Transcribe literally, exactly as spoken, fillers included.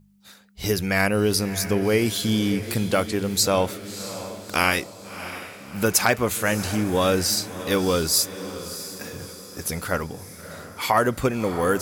his mannerisms, the way he conducted himself, I, the type of friend he was, it was, it's incredible. Hard to put into words.